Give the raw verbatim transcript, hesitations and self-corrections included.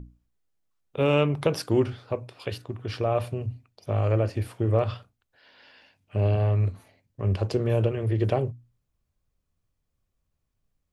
Ähm, ganz gut. Hab recht gut geschlafen, war relativ früh wach, ähm, und hatte mir dann irgendwie Gedanken